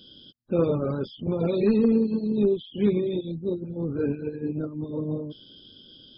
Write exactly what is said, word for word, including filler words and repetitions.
तस्मै श्री गुरुवे नमः।